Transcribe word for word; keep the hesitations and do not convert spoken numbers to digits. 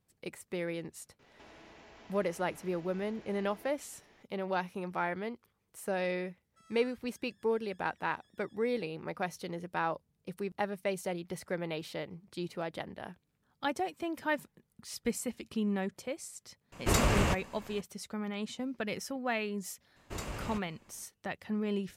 experienced what it's like to be a woman in an office, in a working environment. So maybe if we speak broadly about that, but really my question is about if we've ever faced any discrimination due to our gender. I don't think I've specifically noticed. It's not really very obvious discrimination, but it's always comments that can really